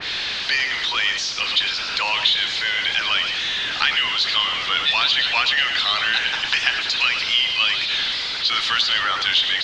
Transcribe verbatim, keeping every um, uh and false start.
big plates of just dog shit food, and like I knew it was coming, but watching watching O'Connor have to like eat like so the first night we were out there she makes